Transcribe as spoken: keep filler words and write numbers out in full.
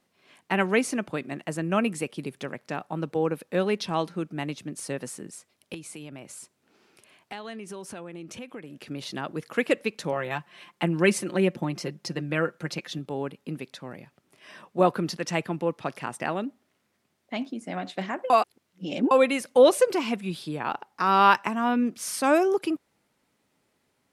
and a recent appointment as a non-executive director on the board of Early Childhood Management Services, E C M S. Ellen is also an Integrity Commissioner with Cricket Victoria and recently appointed to the Merit Protection Board in Victoria. Welcome to the Take On Board podcast, Ellen. Thank you so much for having oh, me here. Oh, it is awesome to have you here, uh, and I'm so looking